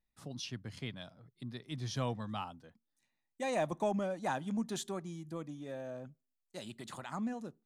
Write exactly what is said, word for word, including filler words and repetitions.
fondsje beginnen in de, in de zomermaanden? Ja, ja, we komen, ja, je moet dus door die, door die uh, ja, je kunt je gewoon aanmelden.